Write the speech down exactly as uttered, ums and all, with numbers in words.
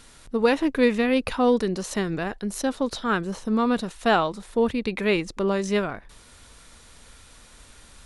The weather grew very cold in December, and several times the thermometer fell to forty degrees below zero.